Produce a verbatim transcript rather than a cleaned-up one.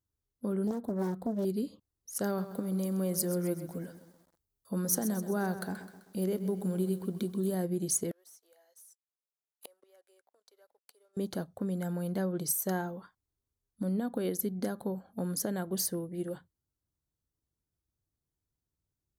Olunaku lwokubiri ssaawa kkumi n'emu ez'olweggulo. Omusana gwaka era ebbugumu liri ku ddiguli abiri Celsius. Embuyaga ekuntira ku kilomita kkumi na mwenda buli ssaawa. Mu nnaku eziddako omusana gusuubirwa.